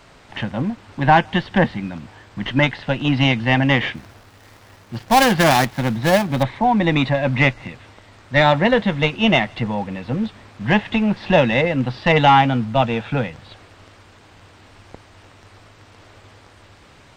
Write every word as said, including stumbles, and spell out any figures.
to them without dispersing them, which makes for easy examination. The sporozoites are observed with a four millimeter objective. They are relatively inactive organisms, drifting slowly in the saline and body fluids.